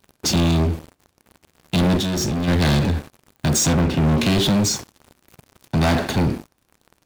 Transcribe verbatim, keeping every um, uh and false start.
images in your head at seventeen locations, and that can